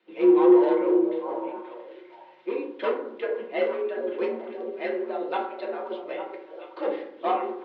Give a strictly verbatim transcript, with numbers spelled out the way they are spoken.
came on old Tommy. He tugged and held and winked and held the luck till I was wet. Cush, sorry.